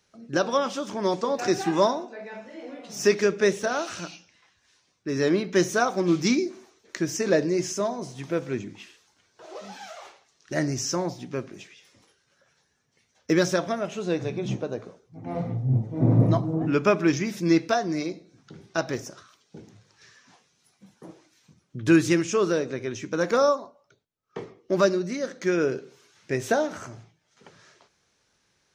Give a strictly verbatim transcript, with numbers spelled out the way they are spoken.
La première chose qu'on entend très souvent, c'est que Pessah, les amis, Pessah, on nous dit que c'est la naissance du peuple juif. La naissance du peuple juif. Eh bien, c'est la première chose avec laquelle je ne suis pas d'accord. Non, le peuple juif n'est pas né à Pessah. Deuxième chose avec laquelle je ne suis pas d'accord, on va nous dire que Pessah,